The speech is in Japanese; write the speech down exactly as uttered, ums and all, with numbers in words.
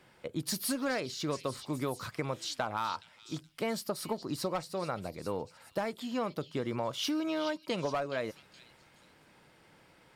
いつつぐらい仕事副業を掛け持ちしたら一見するとすごく忙しそうなんだけど、大企業の時よりも収入は いってんご 倍ぐらいで